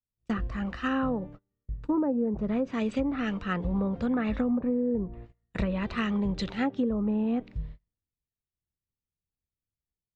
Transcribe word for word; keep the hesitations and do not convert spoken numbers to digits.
จากทางเข้าผู้มาเยือนจะได้ใช้เส้นทางผ่านอุโมงค์ต้นไม้ร่มรื่นระยะทาง หนึ่งจุดห้า กิโลเมตร